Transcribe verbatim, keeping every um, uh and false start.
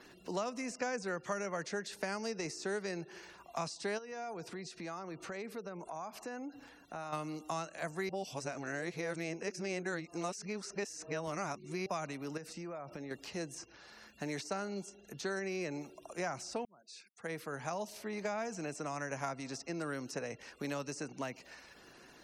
Love these guys. They're a part of our church family. They serve in Australia with Reach Beyond. We pray for them often. Um, on every body, we lift you up and your kids and your son's journey, and yeah, so much. Pray for health for you guys, and it's an honor to have you just in the room today. We know this isn't like